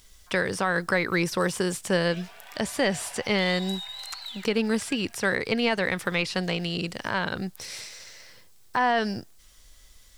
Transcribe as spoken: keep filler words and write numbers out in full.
Doctors are great resources to assist in getting receipts or any other information they need. Um, um,